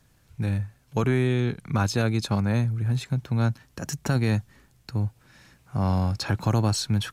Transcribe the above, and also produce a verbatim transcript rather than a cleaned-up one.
네, 월요일 맞이하기 전에 우리 한 시간 동안 따뜻하게 또 어, 잘 걸어봤으면